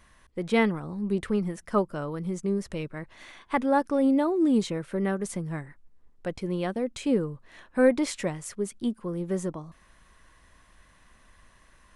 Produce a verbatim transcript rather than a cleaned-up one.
The General, between his cocoa and his newspaper, had luckily no leisure for noticing her, but to the other two her distress was equally visible.